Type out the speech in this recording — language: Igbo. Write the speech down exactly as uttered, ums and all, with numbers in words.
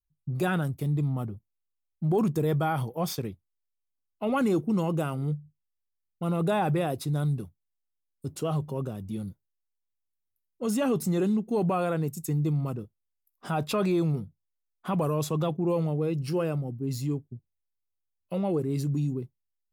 gaa na nke ndị mmadụ. Mgbe o rutere ebe ahụ, ọ sịrị, ọnwa na-ekwu na ọ ga-anwụ mana ọ gaghị abịaghachi na ndụ, otu ahụ ka ọ ga-adị unu. Ozi ahụ tinyere nnukwu ọgbaghara n'etiti ndị mmadụ. Ha achọghị ịnwụ. Ha gbara ọsọ gakwuru ọnwa wee jụọ ya ma ọ bụ eziokwu. Ọnwa were ezigbo iwe.